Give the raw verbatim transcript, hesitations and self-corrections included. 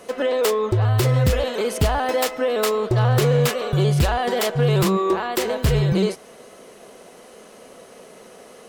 pray, oh, it's gotta pray, oh, it's gotta pray, oh, it's